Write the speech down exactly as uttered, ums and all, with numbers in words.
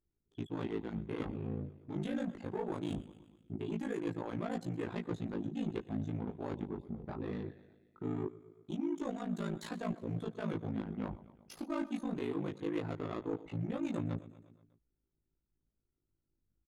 기소할 예정인데요. 문제는 대법원이 이제 이들에 대해서 얼마나 징계를 할 것인가, 이게 이제 관심으로 모아지고 있습니다. 네. 그 임종원 전 차장 공소장을 보면요, 추가 기소 내용을 제외하더라도 백 명이 넘는